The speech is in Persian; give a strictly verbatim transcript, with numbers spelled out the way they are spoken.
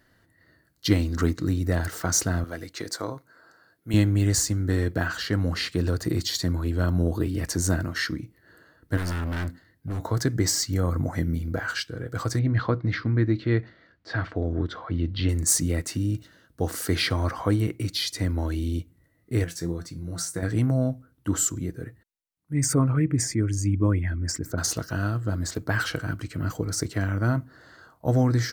جین ریدلی در فصل اول کتاب میایم میرسیم به بخش مشکلات اجتماعی و موقعیت زناشویی. به نظر من نکات بسیار مهمی این بخش داره، به خاطر اینکه میخواد نشون بده که تفاوت‌های جنسیتی با فشارهای اجتماعی ارتباطی مستقیم و دو سویه داره. مثال‌های بسیار زیبایی هم مثل فصل قبل و مثل بخش قبلی که من خلاصه کردم آورده